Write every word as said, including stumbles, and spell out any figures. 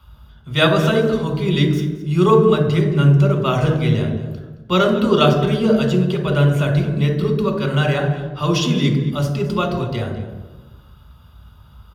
व्यावसायिक hockey leagues युरोपमध्ये नंतर वाढत गेल्या, परंतु राष्ट्रीय अजिंक्यपदांसाठी नेतृत्व करणाऱ्या हौशी लीग अस्तित्वात होत्या.